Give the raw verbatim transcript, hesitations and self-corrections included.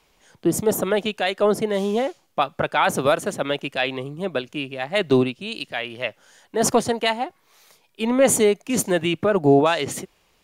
तो इसमें समय की इकाई कौन सी नहीं है, प्रकाश वर्ष समय की इकाई नहीं है, बल्कि क्या है, दूरी की इकाई है। नेक्स्ट क्वेश्चन क्या है, इनमें से किस नदी पर गोवा स्थित